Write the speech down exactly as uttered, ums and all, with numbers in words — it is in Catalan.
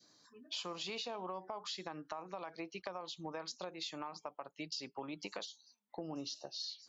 Sorgix a Europa occidental de la crítica dels models tradicionals de partits i polítiques comunistes.